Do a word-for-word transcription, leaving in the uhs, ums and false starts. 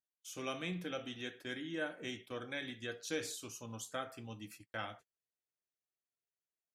Solamente la biglietteria e i tornelli di accesso sono stati modificati.